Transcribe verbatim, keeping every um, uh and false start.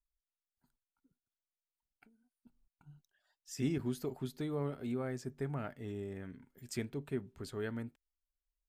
Sí, justo, justo iba, iba a ese tema. Eh, siento que pues obviamente